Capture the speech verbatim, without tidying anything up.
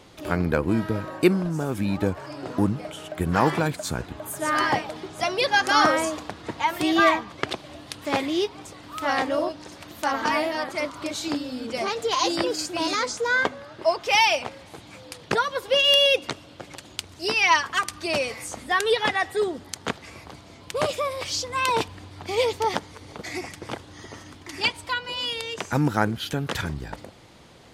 sprangen darüber immer wieder und genau gleichzeitig. Zwei, Samira raus, Emily rein. Verliebt, verlobt, verheiratet, geschieden. Könnt ihr echt nicht schneller schlagen? Okay. Top Speed! Yeah, ab geht's. Samira dazu. Schnell. Hilfe. Jetzt komme ich. Am Rand stand Tanja.